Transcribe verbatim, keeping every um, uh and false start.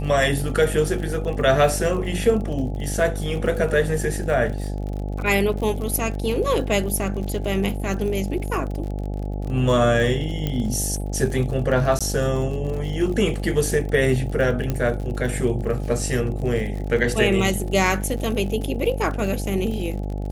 Mas do cachorro você precisa comprar ração e shampoo e saquinho para catar as necessidades. Ah, eu não compro o saquinho não, eu pego o saco do supermercado mesmo e cato. Mas você tem que comprar ração e o tempo que você perde pra brincar com o cachorro, pra passeando com ele, pra gastar Ué, energia. Mas gato você também tem que brincar pra gastar energia.